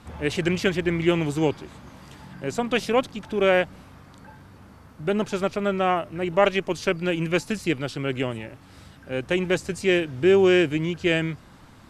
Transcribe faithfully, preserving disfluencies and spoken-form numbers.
siedemdziesiąt siedem milionów złotych. Są to środki, które będą przeznaczone na najbardziej potrzebne inwestycje w naszym regionie. Te inwestycje były wynikiem